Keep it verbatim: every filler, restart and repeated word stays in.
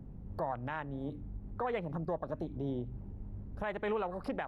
ก่อนหน้านี้ก็ยังเห็นทำตัวปกติดีใครจะไปรู้เราก็คิดแบบ